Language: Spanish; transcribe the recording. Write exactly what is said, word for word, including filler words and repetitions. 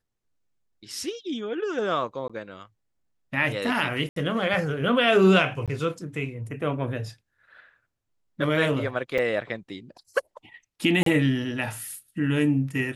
Y sí, boludo, no, ¿cómo que no? Ahí está, ¿viste? No me hagas, no me hagas dudar, porque yo te, te, te tengo confianza. No me hagas dudar. Que marqué de Argentina. ¿Quién es el afluente